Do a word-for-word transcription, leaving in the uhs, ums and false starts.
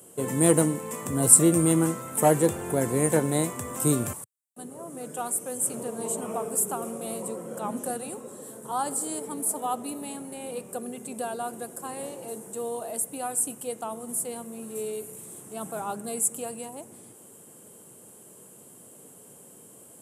Madam Nasreen Memon project coordinator ने की। मैं ट्रांसपेरेंसी इंटरनेशनल पाकिस्तान में जो काम कर रही हूँ। आज हम सवाबी में हमने एक कम्युनिटी डायलॉग रखा है जो एस पी आर सी के ताउन से हमें ये यहाँ पर ऑर्गेनाइज़ किया गया है।